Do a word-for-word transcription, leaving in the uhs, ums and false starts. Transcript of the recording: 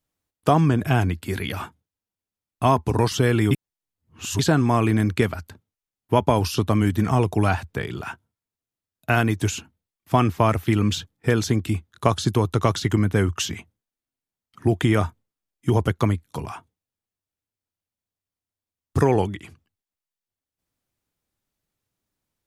Tammen äänikirja. Aapo Roselius. Isänmaallinen kevät. Vapaussotamyytin alkulähteillä. Äänitys. Fanfare Films, Helsinki, kaksituhattakaksikymmentäyksi. Lukija. Juha-Pekka Mikkola. Prologi.